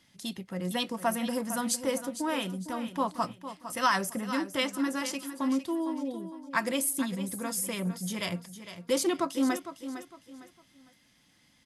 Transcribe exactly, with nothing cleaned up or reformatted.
equipe, por exemplo, fazendo revisão de texto com ele. Então, pô, sei lá, eu escrevi um texto, mas eu achei que ficou muito agressivo, muito grosseiro, muito direto. Deixa ele um pouquinho mais...